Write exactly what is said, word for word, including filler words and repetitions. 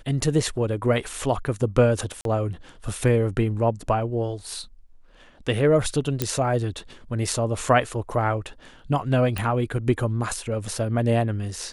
Into this wood a great flock of the birds had flown, for fear of being robbed by wolves. The hero stood undecided when he saw the frightful crowd, not knowing how he could become master over so many enemies.